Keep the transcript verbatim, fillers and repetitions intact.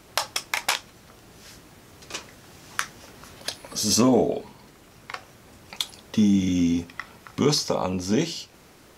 So, die Bürste an sich